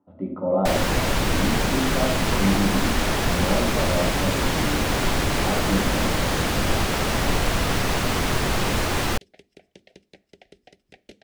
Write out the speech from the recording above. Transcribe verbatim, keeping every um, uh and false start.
particolare caratteristica molto